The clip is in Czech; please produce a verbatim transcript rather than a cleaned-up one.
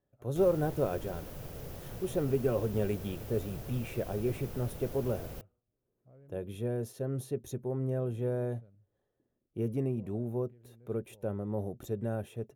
Pozor na to, Ajahn. Už jsem viděl hodně lidí, kteří píše a ješitnostě podlehají. Takže jsem si připomněl, že jediný důvod, proč tam mohu přednášet,